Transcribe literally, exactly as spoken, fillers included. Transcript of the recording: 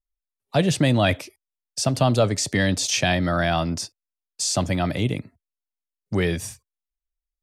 I just mean like sometimes I've experienced shame around something I'm eating with